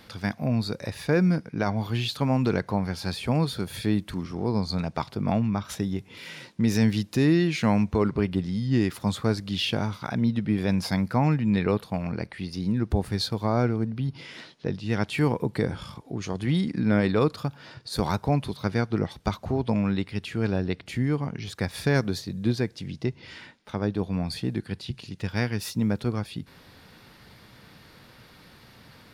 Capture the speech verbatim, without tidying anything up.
quatre-vingt-onze F M, l'enregistrement de la conversation se fait toujours dans un appartement marseillais. Mes invités, Jean-Paul Brighelli et Françoise Guichard, amis depuis vingt-cinq ans, l'une et l'autre ont la cuisine, le professorat, le rugby, la littérature au cœur. Aujourd'hui, l'un et l'autre se racontent au travers de leur parcours dans l'écriture et la lecture, jusqu'à faire de ces deux activités travail de romancier, de critique littéraire et cinématographique.